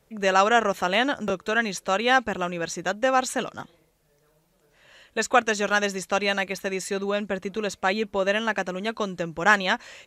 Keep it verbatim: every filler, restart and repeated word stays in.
de Laura Rosalén, doctora en Història per la Universitat de Barcelona. Les quartes jornades d'Història en aquesta edició duen per títol Espai i poder en la Catalunya contemporània